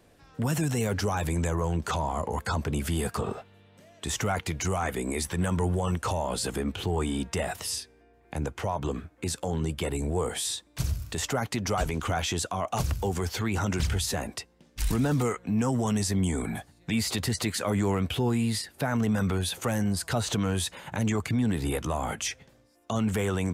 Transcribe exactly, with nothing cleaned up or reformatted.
Whether they are driving their own car or company vehicle, distracted driving is the number one cause of employee deaths, and the problem is only getting worse. Distracted driving crashes are up over three hundred percent. Remember, no one is immune. These statistics are your employees, family members, friends, customers, and your community at large. Unveiling